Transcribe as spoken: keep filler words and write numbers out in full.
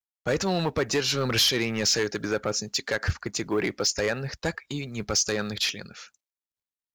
Поэтому мы поддерживаем расширение Совета Безопасности как в категории постоянных, так и непостоянных членов.